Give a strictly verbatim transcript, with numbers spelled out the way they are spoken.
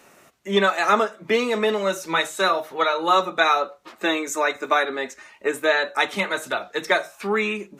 you know, I'm a, being a minimalist myself, what I love about things like the Vitamix is that I can't mess it up. It's got three